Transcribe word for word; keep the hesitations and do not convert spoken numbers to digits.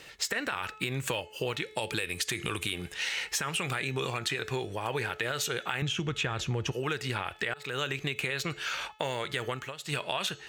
standard inden for hurtig opladningsteknologien. Samsung har en måde at håndtere det på. Huawei har deres egen supercharger, Motorola de har deres lader liggende i kassen, og ja, OnePlus de har også